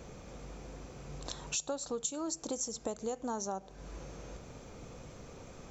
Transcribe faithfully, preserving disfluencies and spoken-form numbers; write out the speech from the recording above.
что случилось тридцать пять лет назад